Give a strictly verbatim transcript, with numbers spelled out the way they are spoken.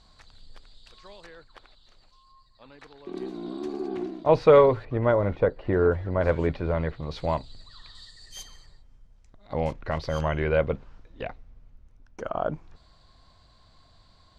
Also, you might want to check here. You might have leeches on you from the swamp. I won't constantly remind you of that, but yeah. God.